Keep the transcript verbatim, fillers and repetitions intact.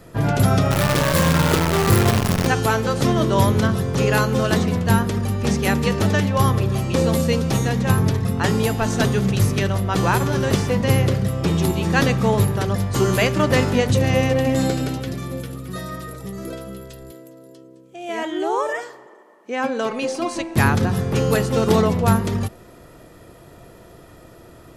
Da quando sono donna, girando la città, fischiar dietro dagli uomini mi son sentita già. Al mio passaggio fischiano, ma guardano il sedere, mi giudicano e contano sul metro del piacere. E allora? E allora mi son seccata in questo ruolo qua.